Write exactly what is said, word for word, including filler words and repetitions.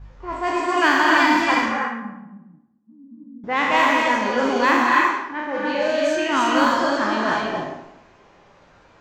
थासारिखौ लानानै आं सानदों दा गाज्रि जानायल' नङा नाथाय बियो सिगाङावनो फोखानायमोन